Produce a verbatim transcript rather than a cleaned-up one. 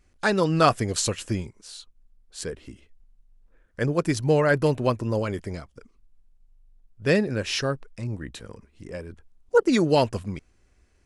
"I know nothing of such things," said he. "And what is more, I don't want to know anything of them." Then, in a sharp, angry tone, he added, "What do you want of me?"